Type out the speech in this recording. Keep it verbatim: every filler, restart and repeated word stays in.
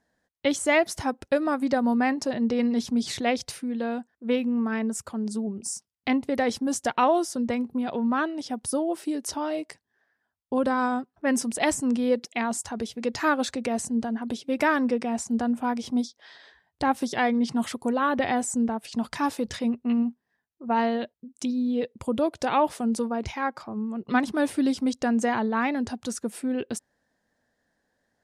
Ich selbst habe immer wieder Momente, in denen ich mich schlecht fühle wegen meines Konsums. Entweder ich misste aus und denke mir, oh Mann, ich habe so viel Zeug. Oder wenn es ums Essen geht, erst habe ich vegetarisch gegessen, dann habe ich vegan gegessen. Dann frage ich mich, darf ich eigentlich noch Schokolade essen? Darf ich noch Kaffee trinken? Weil die Produkte auch von so weit herkommen. Und manchmal fühle ich mich dann sehr allein und habe das Gefühl, es